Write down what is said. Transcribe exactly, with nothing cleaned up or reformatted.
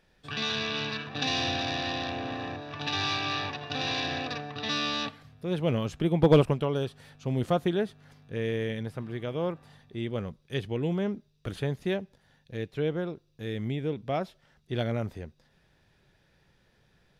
Entonces, bueno, os explico un poco los controles, son muy fáciles eh, en este amplificador. Y bueno, es volumen, presencia, eh, treble, eh, middle, bass y la ganancia.